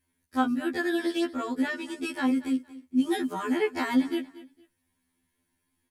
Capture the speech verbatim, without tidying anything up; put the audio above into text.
കമ്പ്യൂട്ടറുകളിലെ പ്രോഗ്രാമിംഗിന്റെ കാര്യത്തിൽ നിങ്ങൾ വളരെ ടാലന്റഡ്